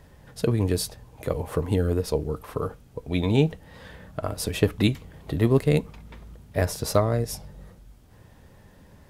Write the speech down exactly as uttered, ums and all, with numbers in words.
So we can just go from here. This will work for what we need. Uh, so Shift D to duplicate, S to size,